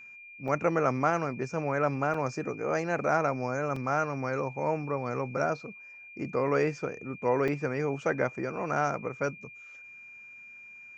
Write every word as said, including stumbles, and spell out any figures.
muéstrame las manos, empieza a mover las manos así, lo que vaina rara, mover las manos, mover los hombros, mover los brazos, y todo lo hizo, todo lo hice, me dijo, usa gafas, y yo no, nada, perfecto.